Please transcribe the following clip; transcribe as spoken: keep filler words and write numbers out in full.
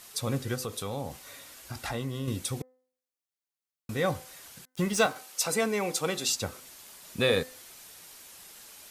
전해드렸었죠. 아, 다행히 조금인데요. 김 기자, 자세한 내용 전해주시죠. 네.